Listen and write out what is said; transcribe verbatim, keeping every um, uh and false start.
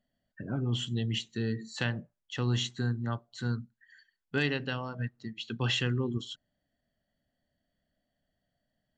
Helal olsun demişti. Sen çalıştın, yaptın. Böyle devam et demişti. Başarılı olursun.